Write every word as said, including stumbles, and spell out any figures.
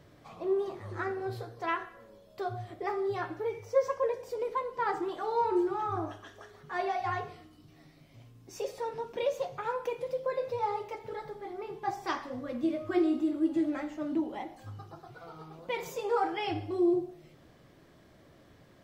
e mi hanno sottratto la mia preziosa collezione fantasmi. Oh no! Ai ai ai! Si sono presi anche tutti quelli che hai catturato per me in passato. Vuoi dire quelli di Luigi's Mansion due? Persino Re Boo!